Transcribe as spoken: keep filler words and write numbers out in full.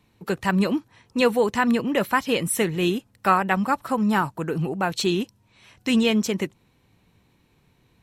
cực tham nhũng, nhiều vụ tham nhũng được phát hiện xử lý có đóng góp không nhỏ của đội ngũ báo chí. Tuy nhiên trên thực